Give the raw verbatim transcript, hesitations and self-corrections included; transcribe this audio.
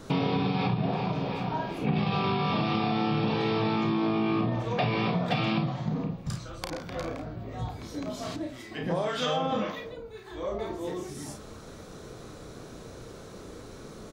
Pardon.